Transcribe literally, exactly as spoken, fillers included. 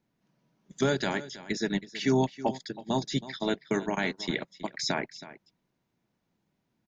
Verdite is an impure, often multi-colored variety of bauxite.